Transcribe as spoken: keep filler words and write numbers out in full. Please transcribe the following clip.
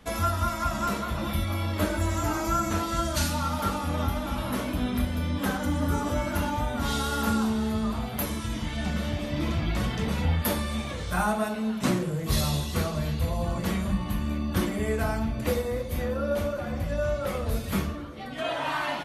他们跳摇摇的模样，别人。